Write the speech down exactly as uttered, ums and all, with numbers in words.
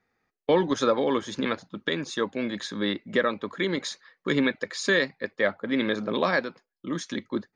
Olgu seda voolu siis nimetatud bensio-pungiks või gerontokrimiks, põhimõtteks see, et eakad inimesed on lahedad, lustlikud